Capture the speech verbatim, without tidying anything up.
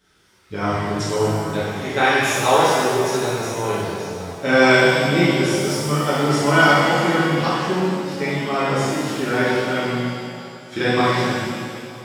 Ja, und so. Ja, wie deines Haus oder holst du dann das Neue sozusagen? Äh, ne, das das neu also, das Neue hat auch wieder 'n Haftung. Ich denke mal, dass ich vielleicht, ähm vielleicht mache ich 'n